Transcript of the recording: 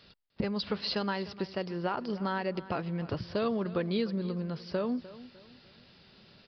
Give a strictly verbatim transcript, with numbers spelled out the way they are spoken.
Temos profissionais especializados na área de pavimentação, urbanismo, iluminação.